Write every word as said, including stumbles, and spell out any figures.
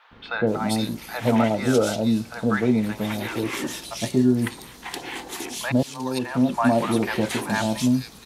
So but nice. I had no idea. idea. I didn't, I didn't bring anything like this. I figured maybe lower temps might would have kept it from happening.